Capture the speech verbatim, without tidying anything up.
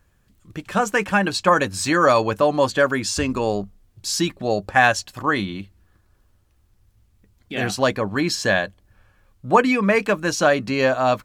because they kind of start at zero with almost every single sequel past three, yeah. there's like a reset. What do you make of this idea of